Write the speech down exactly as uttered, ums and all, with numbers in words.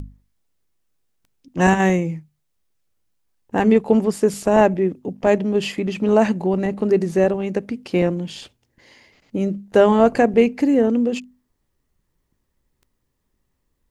Ai, amigo, como você sabe, o pai dos meus filhos me largou, né, quando eles eram ainda pequenos. Então eu acabei criando meus.